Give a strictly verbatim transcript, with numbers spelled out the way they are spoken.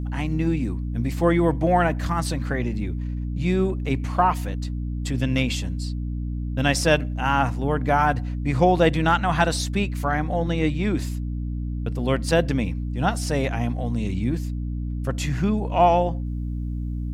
I knew you, and before you were born, I consecrated you, you a prophet to the nations. Then I said, Ah, Lord God, behold, I do not know how to speak, for I am only a youth. But the Lord said to me, Do not say I am only a youth, for to who all